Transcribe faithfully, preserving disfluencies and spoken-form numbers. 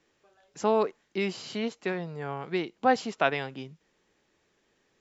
so is she still in your wait what is she studying again